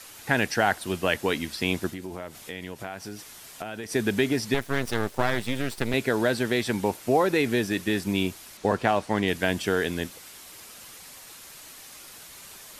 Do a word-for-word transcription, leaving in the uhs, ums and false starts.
kind of tracks with like what you've seen for people who have annual passes. Uh, they said the biggest difference, it requires users to make a reservation before they visit Disney or California Adventure in the